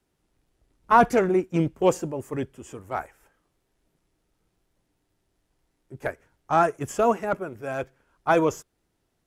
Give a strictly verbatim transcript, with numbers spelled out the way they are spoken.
utterly impossible for it to survive. Okay, I, it so happened that I was